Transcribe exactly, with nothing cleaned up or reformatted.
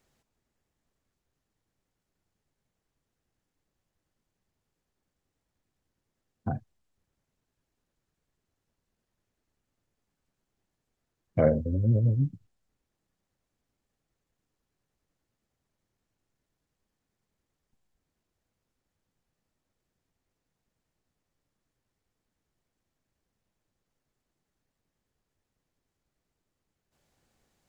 はい。へえ。